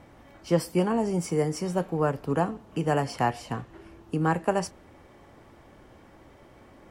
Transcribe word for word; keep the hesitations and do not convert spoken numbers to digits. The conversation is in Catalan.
Gestiona les incidències de cobertura i de la xarxa i marca les